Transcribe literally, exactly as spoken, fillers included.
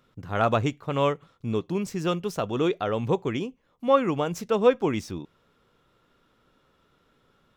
ধাৰাবাহিকখনৰ নতুন ছিজনটো চাবলৈ আৰম্ভ কৰি মই ৰোমাঞ্চিত হৈ পৰিছোঁ!